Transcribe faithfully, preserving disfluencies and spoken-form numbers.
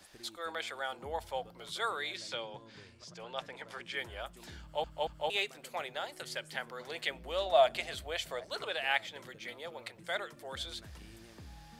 skirmish around Norfolk, Missouri, so still nothing in Virginia. Oh, oh, oh, eighth and twenty-ninth of September, Lincoln will uh, get his wish for a little bit of action in Virginia when Confederate forces